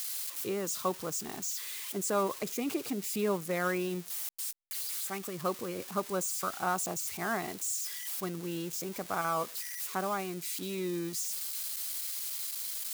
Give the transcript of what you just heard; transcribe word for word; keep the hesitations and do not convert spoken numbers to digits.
is hopelessness. And so I think it can feel very, frankly, hopefully, hopeless for us as parents when we think about, how do I infuse